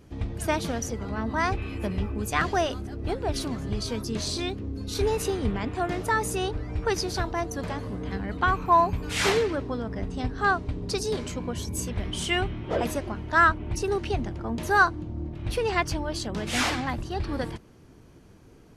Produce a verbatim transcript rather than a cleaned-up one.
三十二岁的弯弯，本名胡家伟，原本是网页设计师，十年前以馒头人造型绘制上班族甘苦谈而爆红，曾誉为部落格天后，至今已出过十七本书，还接广告、纪录片等工作。去年还成为首位登上赖贴图的台。